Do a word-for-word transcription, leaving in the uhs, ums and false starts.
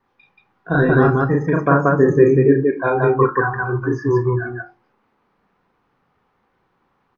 Además es capaz de ser detectable por cámaras de seguridad.